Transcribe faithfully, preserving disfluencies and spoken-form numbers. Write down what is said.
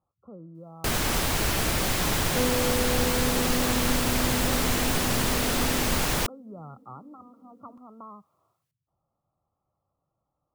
thì uh... bây giờ ở năm hai không hai ba